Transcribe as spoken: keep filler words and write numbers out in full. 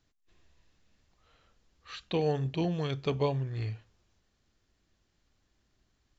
что он думает обо мне